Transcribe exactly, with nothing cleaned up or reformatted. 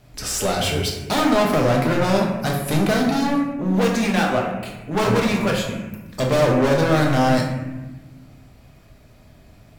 to slashers. I don't know if I like it or not. I think I do. What do you not like? What What are you questioning? About whether or not